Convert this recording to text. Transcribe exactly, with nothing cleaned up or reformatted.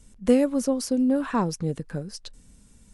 There was also no house near the coast,